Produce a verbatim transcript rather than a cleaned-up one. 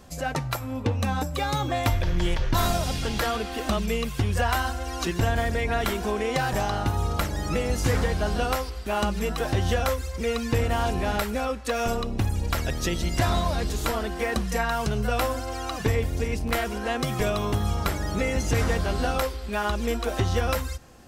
Sa được khu gồm ngạc cá mê Nhẹ áo up and down được kia ở mình phiêu ra Chỉ là này mình ngài nhìn khổ đi á đà Mình sẽ chạy ta lâu ngà mình trở dấu Mình bên à ngà ngâu trâu I chase you down, I just wanna get down and low Babe, please never let me go Mình sẽ chạy ta lâu ngà mình trở dấu